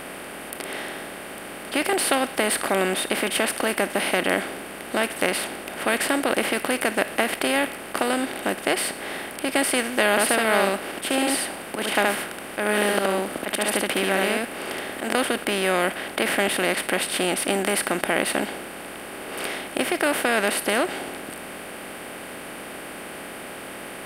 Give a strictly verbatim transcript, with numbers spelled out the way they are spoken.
You can sort these columns if you just click at the header, like this. For example, if you click at the F D R column, like this, you can see that there are several genes which have a really low adjusted p-value, and those would be your differentially expressed genes in this comparison. If you go further still,